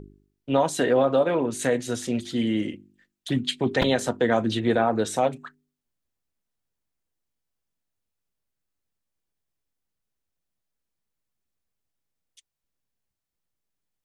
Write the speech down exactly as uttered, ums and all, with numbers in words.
Nossa, eu adoro séries assim que, que tipo, tem essa pegada de virada, sabe?